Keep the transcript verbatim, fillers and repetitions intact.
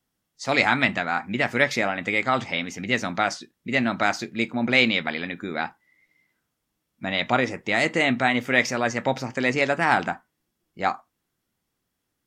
Se oli hämmentävää, mitä Phyrexialainen tekee Kaldheimissa, miten, se on päässyt, miten ne on päässyt liikkumaan Blainien välillä nykyään. Menee pari settiä eteenpäin, niin Phyrexialaisia popsahtelee sieltä täältä. Ja